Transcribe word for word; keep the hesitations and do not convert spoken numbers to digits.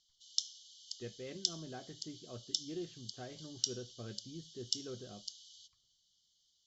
Der Bandname leitet sich aus der irischen Bezeichnung für das Paradies der Seeleute ab.